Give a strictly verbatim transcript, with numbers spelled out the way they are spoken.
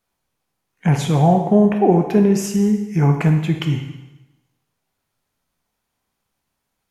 Elle se rencontre au Tennessee et au Kentucky.